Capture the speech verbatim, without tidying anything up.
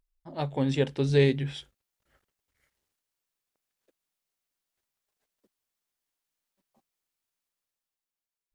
a conciertos de ellos.